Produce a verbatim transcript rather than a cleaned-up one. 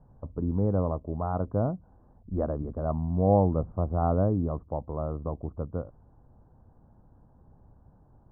a primera de la comarca, i ara havia quedat molt desfasada i els pobles del costat de...